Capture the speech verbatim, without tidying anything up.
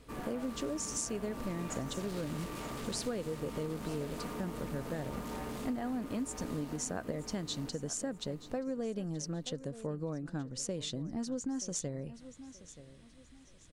They rejoiced to see their parents enter the room, persuaded that they would be able to comfort her better, and Ellen instantly besought their attention to the subject by relating as much of the foregoing conversation as was necessary.